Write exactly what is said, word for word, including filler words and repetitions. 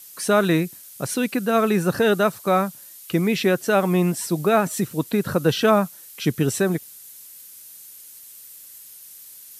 פרדוקסלי, עשוי כדאר להיזכר דווקא כמי שיצר מין סוגה ספרותית חדשה כשפרסם